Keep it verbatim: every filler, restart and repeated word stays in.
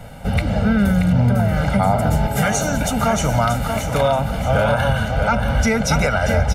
嗯，对啊。好，还是住高雄吗？对啊。啊，今天几点来的？